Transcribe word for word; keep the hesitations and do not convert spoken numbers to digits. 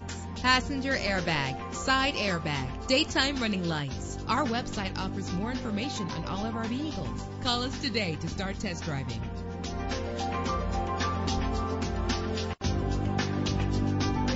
passenger airbag, side airbag, daytime running lights. Our website offers more information on all of our vehicles. Call us today to start test driving.